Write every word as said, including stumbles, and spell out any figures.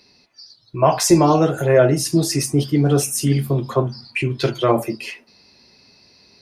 Maximaler Realismus ist nicht immer das Ziel von Computergrafik.